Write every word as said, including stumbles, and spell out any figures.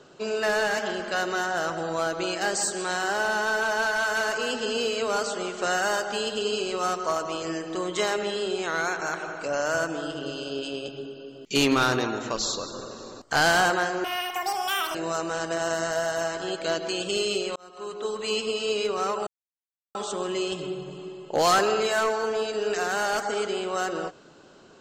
الله كما هو بأسمائه وصفاته وقبلت جميع أحكامه. إيمان مفصل. آمنت بالله وملائكته وكتبه ورسله واليوم الآخر والقيامة